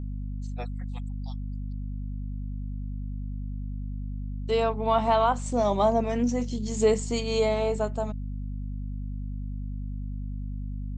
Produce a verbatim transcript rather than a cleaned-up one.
Tem alguma relação, mas também não sei te dizer se é exatamente.